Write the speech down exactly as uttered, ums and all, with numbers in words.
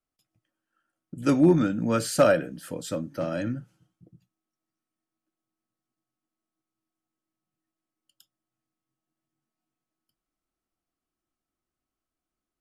The woman was silent for some time.